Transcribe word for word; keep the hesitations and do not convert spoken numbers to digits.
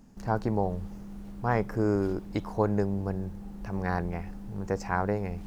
เช้ากี่โมงไม่คืออีกคนนึงมันทำงานไงมันจะเช้าได้ไง